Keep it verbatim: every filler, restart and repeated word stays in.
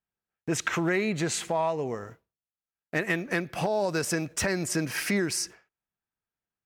this courageous follower. And, and, and Paul, this intense and fierce